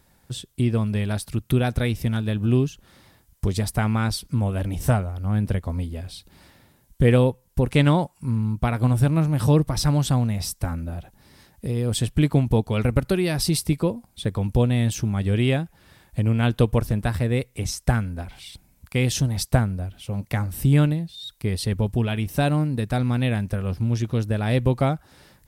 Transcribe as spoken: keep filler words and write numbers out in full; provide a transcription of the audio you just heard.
y donde la estructura tradicional del blues pues ya está más modernizada, ¿no? Entre comillas. Pero, ¿por qué no? Para conocernos mejor pasamos a un estándar. Eh, os explico un poco. El repertorio jazzístico se compone en su mayoría en un alto porcentaje de estándares. ¿Qué es un estándar? Son canciones que se popularizaron de tal manera entre los músicos de la época